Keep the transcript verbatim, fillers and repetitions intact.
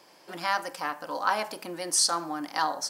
have the capital. I have to convince someone else.